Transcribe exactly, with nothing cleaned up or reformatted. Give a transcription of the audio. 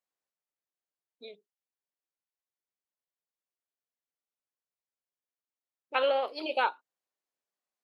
Iya. Kalau ini Kak